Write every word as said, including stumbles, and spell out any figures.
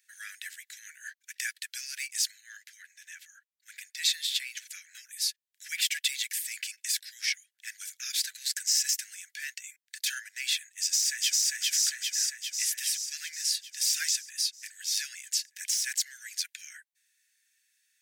around every corner, adaptability is more important than ever. When conditions change without notice, quick strategic thinking is crucial. And with obstacles consistently impending, determination is essential. essential, essential, essential. It's this willingness, decisiveness, and resilience that sets Marines apart.